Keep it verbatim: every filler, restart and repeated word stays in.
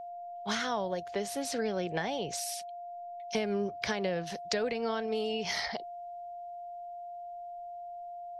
wow, like this is really nice. Him kind of doting on me,